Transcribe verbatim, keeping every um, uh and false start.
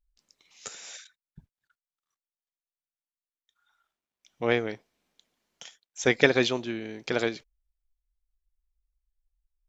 Oui, oui. C'est quelle région du... Quelle région?